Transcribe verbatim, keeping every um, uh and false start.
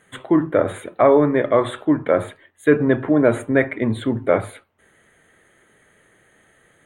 Aŭskultas aŭ ne aŭskultas, sed ne punas nek insultas.